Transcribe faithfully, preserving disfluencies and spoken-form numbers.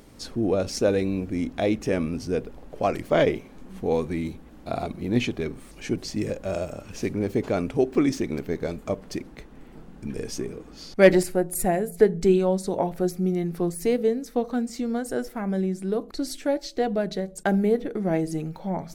who are selling the items that qualify for the um, initiative should see a, a significant, hopefully significant uptick in their sales. Regisford says the day also offers meaningful savings for consumers as families look to stretch their budgets amid rising costs.